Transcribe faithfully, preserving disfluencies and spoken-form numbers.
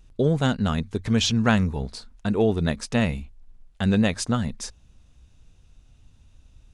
All that night the commission wrangled, and all the next day, and the next night.